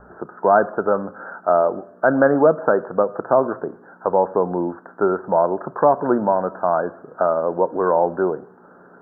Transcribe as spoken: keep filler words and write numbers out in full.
subscribe to them, uh, and many websites about photography have also moved to this model to properly monetize uh, what we're all doing.